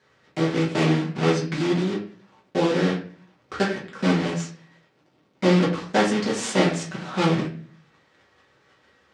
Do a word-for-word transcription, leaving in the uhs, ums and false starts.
Everything was beauty, order, perfect cleanliness, and the pleasantest sense of home.